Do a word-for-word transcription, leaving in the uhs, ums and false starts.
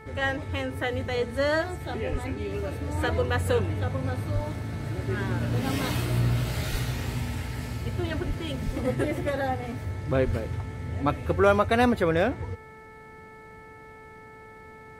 Kan hand sanitizer, sabun mandi, sabun basuh, sabun basuh, nah, dengan mask. Itu yang penting. Penting sekarang ni. Baik baik. Mak keperluan makanan macam mana?